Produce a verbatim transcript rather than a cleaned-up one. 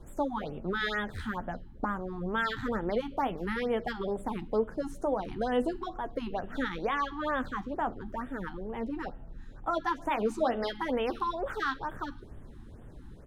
สวยมากค่ะแบบปังมากขนาดไม่ได้แต่งหน้าเยอะแต่ลงแสงปุ๊บคือสวยเลยซึ่งปกติแบบหายากมากค่ะที่แบบมันจะหาโรงแรมที่แบบเออจัดแสงสวยแม้แต่ในห้องพักอะค่ะ